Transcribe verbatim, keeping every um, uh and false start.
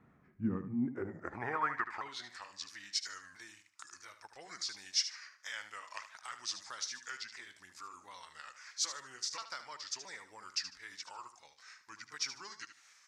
you know, n- n- nailing the pros and cons of each and the, the proponents in each. And uh, I was impressed. You educated me very well on that. So, I mean, it's not that much. It's only a one or two page article, but you, but you really did